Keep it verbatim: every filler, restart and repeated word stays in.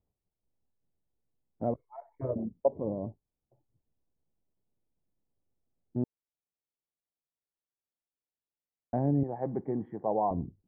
انا بلعب من فتره. يعني بحب كنشي طبعا.